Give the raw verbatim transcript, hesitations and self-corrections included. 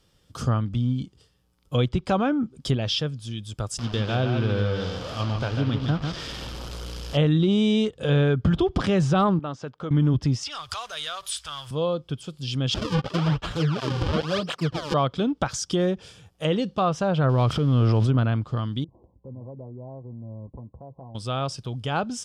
Crombie a été quand même, qui est la chef du, du Parti libéral euh, en Ontario maintenant, elle est euh, plutôt présente dans cette communauté-ci. Encore d'ailleurs, tu t'en vas tout de suite, j'imagine, Rockland, parce qu'elle est de passage à Rockland aujourd'hui, Mme Crombie. On aura d'ailleurs une point de presse à onze heures, c'est au Gabs.